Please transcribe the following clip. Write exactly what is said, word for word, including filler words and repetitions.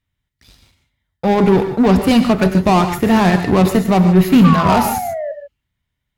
Och då återigen kopplat tillbaka till det här att oavsett var vi befinner oss